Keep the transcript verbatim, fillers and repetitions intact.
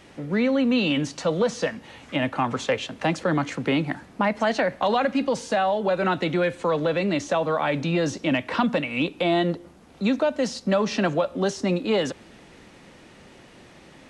really means to listen in a conversation. Thanks very much for being here. My pleasure. A lot of people sell, whether or not they do it for a living, they sell their ideas in a company, and you've got this notion of what listening is.